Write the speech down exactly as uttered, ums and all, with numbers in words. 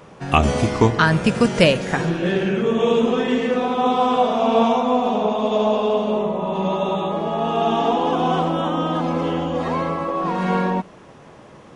Antico. Anticoteca.